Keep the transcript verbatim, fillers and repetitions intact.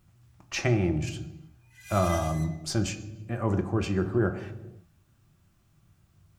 changed um, since over the course of your career.